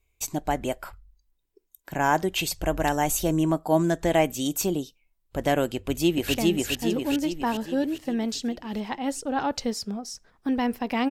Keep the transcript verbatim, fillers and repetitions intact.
на побег. Крадучись, пробралась я мимо комнаты родителей, по doroge подивившись. Also unsichtbare Hürden für Menschen mit A D H S oder Autismus. Und beim Vergang